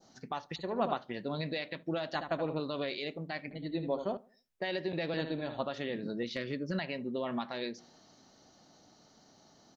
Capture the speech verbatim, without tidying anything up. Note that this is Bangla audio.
আজকে পাঁচ পৃষ্ঠা পড়বা, পাঁচ পৃষ্ঠা তোমার কিন্তু একটা পুরো চাপটা পড়ে ফেলতে হবে, এরকম টার্গেট নিয়ে যদি তুমি বসো তাহলে তুমি দেখো যে তুমি হতাশ হয়ে যেতেছো, যে শেষ হইতেছে না, কিন্তু তোমার মাথা